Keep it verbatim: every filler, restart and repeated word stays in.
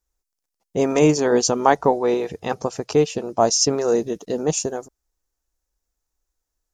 A maser is a microwave amplification by simulated emission of radio waves.